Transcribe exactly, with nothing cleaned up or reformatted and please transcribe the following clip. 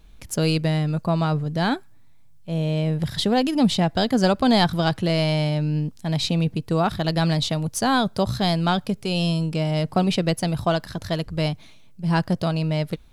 מקצועי במקום העבודה. וחשוב להגיד גם שהפרק הזה לא פונה אך ורק לאנשים מפיתוח, אלא גם לאנשי מוצר, תוכן, מרקטינג, כל מי שבעצם יכול לקחת חלק בהאקתונים